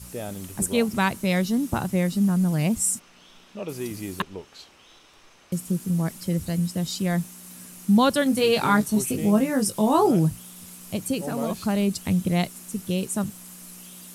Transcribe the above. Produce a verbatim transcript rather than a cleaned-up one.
down into the A scaled back version, but a version nonetheless. Not as easy as it looks. Is taking work to the fringe this year. Modern day artistic pushing. warriors. Oh! It takes Almost. a lot of courage and grit to get some...